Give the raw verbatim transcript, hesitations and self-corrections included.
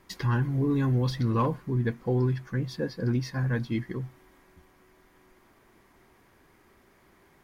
At this time, William was in love with the Polish princess Elisa Radziwiłł.